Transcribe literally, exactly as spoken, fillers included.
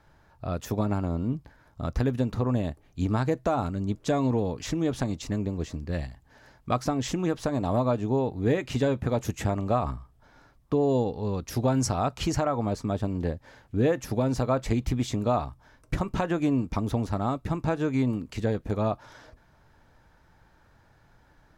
주관하는 텔레비전 토론에 임하겠다는 입장으로 실무협상이 진행된 것인데 막상 실무협상에 나와가지고 왜 기자협회가 주최하는가 또 주관사 키사라고 말씀하셨는데 왜 주관사가 제이티비씨인가 편파적인 방송사나 편파적인 기자협회가